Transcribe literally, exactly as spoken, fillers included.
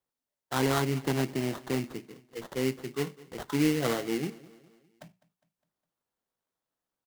Ale bat interneten eskaintzeko, eskaritzeko eskubidea badiri?